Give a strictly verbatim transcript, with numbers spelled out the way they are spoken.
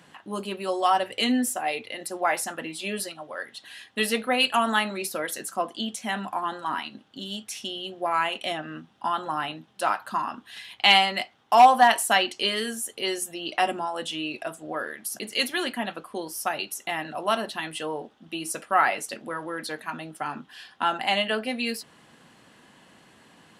will give you a lot of insight into why somebody's using a word. There's a great online resource. It's called E T Y M Online, E T Y M online dot com. And all that site is, is the etymology of words. It's, it's really kind of a cool site, and a lot of the times you'll be surprised at where words are coming from. Um, and it'll give you